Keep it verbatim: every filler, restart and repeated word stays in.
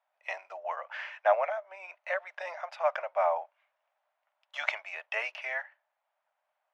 in the world. Now, when I mean everything, I'm talking about you can be a daycare,